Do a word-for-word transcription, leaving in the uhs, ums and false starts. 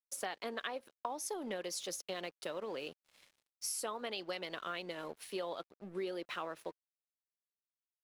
that. And I've also noticed, just anecdotally, so many women I know feel a really powerful